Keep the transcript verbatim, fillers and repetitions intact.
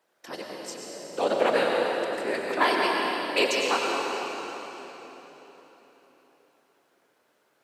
너도 그러면 그 클라이밍 매직 막